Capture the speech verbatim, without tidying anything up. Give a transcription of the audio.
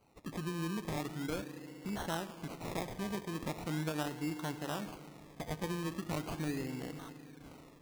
iki bin yirmi tarihinde İsa İstisas Medetleri kapsamında verdiği konferans ve akademideki tartışmayı yayınlamış.